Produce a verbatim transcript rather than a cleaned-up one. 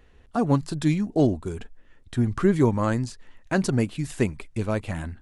I want to do you all good, to improve your minds, and to make you think if I can.